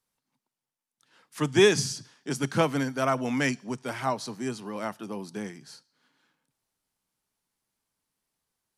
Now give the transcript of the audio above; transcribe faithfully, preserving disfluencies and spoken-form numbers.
For this is the covenant that I will make with the house of Israel after those days.